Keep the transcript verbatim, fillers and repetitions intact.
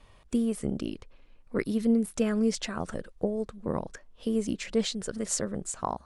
These, indeed, were even in Stanley's childhood old-world, hazy traditions of the servants' hall.